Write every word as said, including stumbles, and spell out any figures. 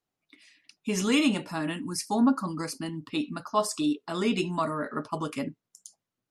His leading opponent was former Congressman Pete McCloskey, a leading moderate Republican.